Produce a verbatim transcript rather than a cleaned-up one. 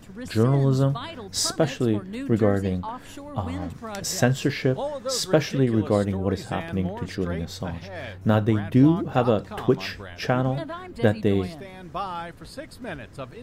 journalism, especially regarding um, censorship, especially regarding what is happening to Julian Assange. Now, they do have a Twitch channel that they